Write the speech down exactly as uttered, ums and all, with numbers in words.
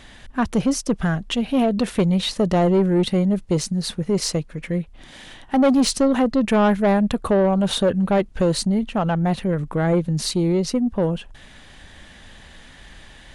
After his departure he had to finish the daily routine of business with his secretary, and then he still had to drive round to call on a certain great personage on a matter of grave and serious import.